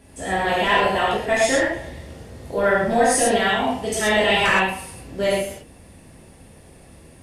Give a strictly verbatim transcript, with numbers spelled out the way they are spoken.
uh, like that without the pressure, or more so now, the time that I have with